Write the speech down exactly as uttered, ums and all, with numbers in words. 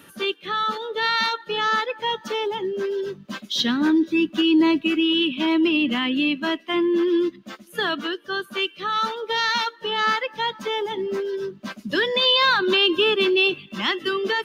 सिखाऊंगा प्यार का चलन, शांति की नगरी है मेरा ये वतन, सबको सिखाऊंगा प्यार का चलन, दुनिया में गिरने न दूंगा